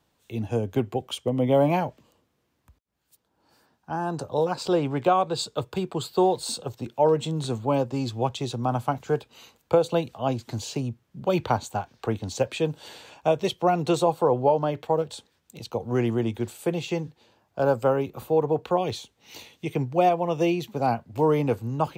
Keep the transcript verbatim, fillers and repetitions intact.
in her good books when we're going out. And lastly, regardless of people's thoughts of the origins of where these watches are manufactured, personally, I can see way past that preconception. Uh, this brand does offer a well-made product. It's got really, really good finishing at a very affordable price. You can wear one of these without worrying of knocking